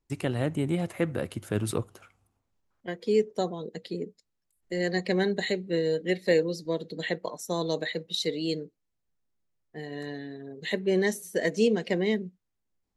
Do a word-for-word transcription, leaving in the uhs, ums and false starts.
المزيكا الهادية دي هتحب اكيد فيروز اكتر. أكيد طبعا أكيد. أنا كمان بحب غير فيروز برضو، بحب أصالة، بحب شيرين، أه بحب ناس قديمة كمان.